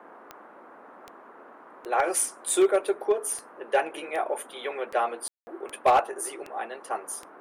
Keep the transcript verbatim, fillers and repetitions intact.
Lars zögerte kurz, dann ging er auf die junge Dame zu und bat sie um einen Tanz.